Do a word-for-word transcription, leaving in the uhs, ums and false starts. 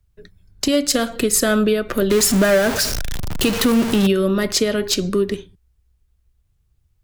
Tye cok ki Sambia Police Barracks ki tung i yo ma cito Djibouti.